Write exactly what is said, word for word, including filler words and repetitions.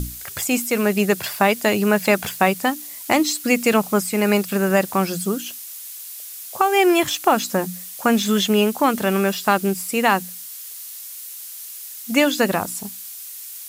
que preciso ter uma vida perfeita e uma fé perfeita antes de poder ter um relacionamento verdadeiro com Jesus? Qual é a minha resposta quando Jesus me encontra no meu estado de necessidade? Deus da graça,